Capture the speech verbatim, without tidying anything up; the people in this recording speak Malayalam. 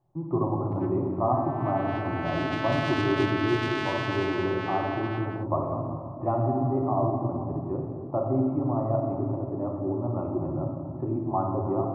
ഈ തുറമുഖങ്ങളുടെ ട്രാഫിക് മാനേജ്മെന്റിനായി വൻതുകയുടെ വിദേശ സോഫ്റ്റ്വെയറുകളെ ആശ്രയിക്കുന്നതിന് പകരം രാജ്യത്തിന്റെ ആവശ്യമനുസരിച്ച് തദ്ദേശീയമായ വികസനത്തിന് ഊന്നൽ നൽകുമെന്ന് ശ്രീ മാണ്ഡവ്യ